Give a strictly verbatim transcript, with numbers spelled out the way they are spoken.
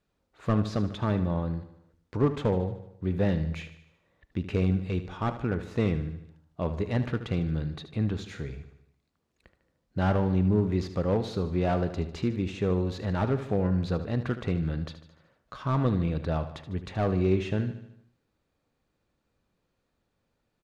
From some time on, brutal revenge became a popular theme of the entertainment industry. Not only movies but also reality T V shows and other forms of entertainment commonly adopt retaliation,